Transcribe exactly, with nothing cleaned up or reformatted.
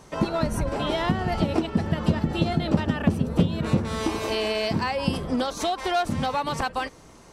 De seguridad, ¿qué expectativas tienen? ¿Van a resistir? Eh, hay, nosotros nos vamos a poner